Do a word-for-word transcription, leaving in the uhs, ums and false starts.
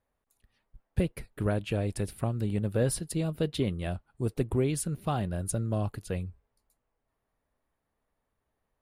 Pick graduated from the University of Virginia with degrees in finance and marketing.